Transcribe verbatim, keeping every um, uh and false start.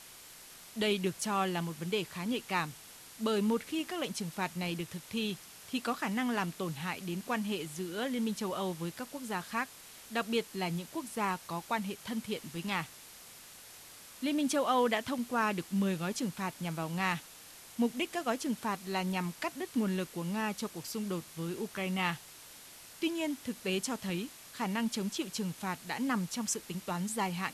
Đây được cho là một vấn đề khá nhạy cảm, bởi một khi các lệnh trừng phạt này được thực thi, thì có khả năng làm tổn hại đến quan hệ giữa Liên minh châu Âu với các quốc gia khác, đặc biệt là những quốc gia có quan hệ thân thiện với Nga. Liên minh châu Âu đã thông qua được mười gói trừng phạt nhằm vào Nga. Mục đích các gói trừng phạt là nhằm cắt đứt nguồn lực của Nga cho cuộc xung đột với Ukraine. Tuy nhiên, thực tế cho thấy khả năng chống chịu trừng phạt đã nằm trong sự tính toán dài hạn